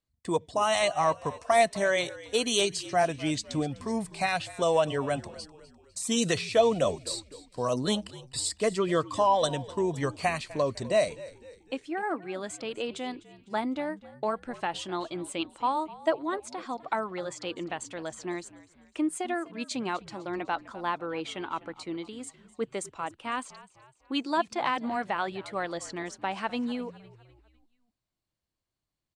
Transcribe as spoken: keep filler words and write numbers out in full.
to apply our proprietary eighty-eight strategies to improve cash flow on your rentals. See the show notes for a link to schedule your call and improve your cash flow today. If you're a real estate agent, lender, or professional in Saint Paul that wants to help our real estate investor listeners, consider reaching out to learn about collaboration opportunities with this podcast. We'd love to add more value to our listeners by having you